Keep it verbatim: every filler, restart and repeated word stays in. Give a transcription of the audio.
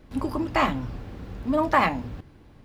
กูก็ไม่แต่งไม่ต้องแต่ง